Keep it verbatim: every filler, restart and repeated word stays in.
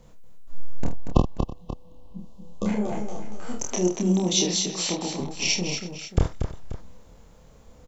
брат как ты относишься к слову черт